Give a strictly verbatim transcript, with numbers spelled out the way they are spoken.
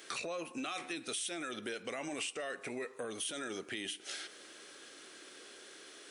close, not at the center of the bit, but I'm going to start to where, or the center of the piece.